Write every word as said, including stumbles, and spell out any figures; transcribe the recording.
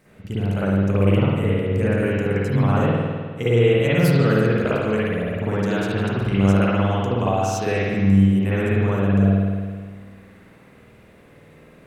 piena traiettoria e piena traiettoria ottimale, e, e non solo le temperature che, come già accennato prima, saranno molto basse, quindi ne vedremo delle